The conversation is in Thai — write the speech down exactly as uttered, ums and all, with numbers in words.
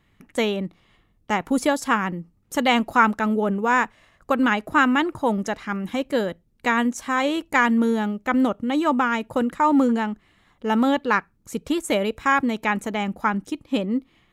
เจนแต่ผู้เชี่ยวชาญแสดงความกังวลว่ากฎหมายความมั่นคงจะทำให้เกิดการใช้การเมืองกำหนดนโยบายคนเข้าเมืองละเมิดหลักสิทธิเสรีภาพในการแสดงความคิดเห็น